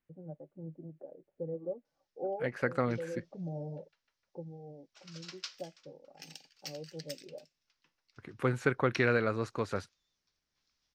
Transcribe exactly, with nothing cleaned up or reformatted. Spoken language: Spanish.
es una reacción química del cerebro, o Exactamente, lo ves sí. como, como, como un vistazo a, a otra realidad. Okay, pueden ser cualquiera de las dos cosas.